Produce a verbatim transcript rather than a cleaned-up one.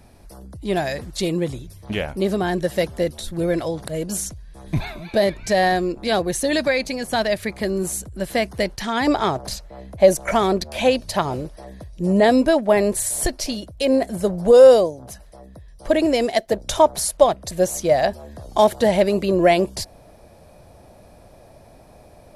you know, generally. Yeah. Never mind the fact that we're in old babes. But, um, yeah, we're celebrating as South Africans the fact that Time Out has crowned Cape Town number one city in the world, putting them at the top spot this year after having been ranked